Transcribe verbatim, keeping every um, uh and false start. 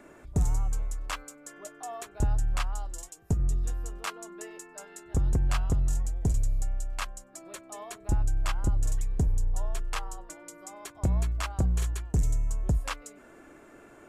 We all got problems. It's just a little bit of McDonald's. We all got problems. All problems, all, all problems. We're sitting